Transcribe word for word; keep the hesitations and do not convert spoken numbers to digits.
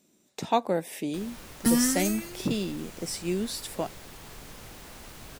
Topography, the same key is used for